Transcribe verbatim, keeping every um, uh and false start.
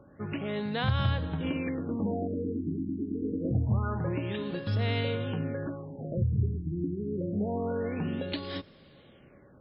You cannot hear the voice. It's time for you to take